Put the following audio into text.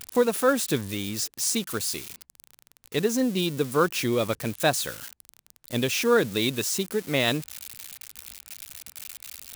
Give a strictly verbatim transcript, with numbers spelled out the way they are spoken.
For the first of these, secrecy. It is indeed the virtue of a confessor, and assuredly the secret man